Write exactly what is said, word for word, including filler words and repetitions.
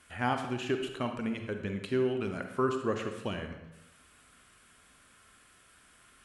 Half of the ship's company had been killed in that first rush of flame.